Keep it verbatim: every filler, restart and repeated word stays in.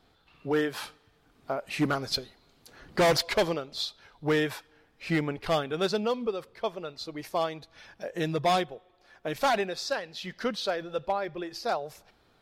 with uh, humanity. God's covenants with humankind. And there's a number of covenants that we find uh, in the Bible. In fact, in a sense, you could say that the Bible itself